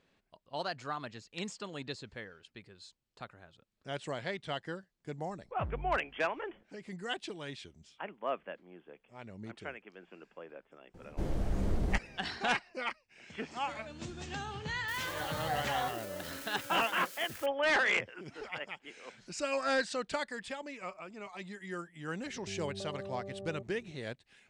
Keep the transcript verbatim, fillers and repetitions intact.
all that drama just instantly disappears because Tucker has it. That's right. Hey, Tucker. Good morning. Well, good morning, gentlemen. Hey, congratulations. I love that music. I know, me I'm too. I'm trying to convince him to play that tonight, but I don't. Just... all right. Moving on now. All right, all right, all right. It's hilarious. Thank you. So, uh, so Tucker, tell me, uh, you know, your your your initial show at seven o'clock. It's been a big hit.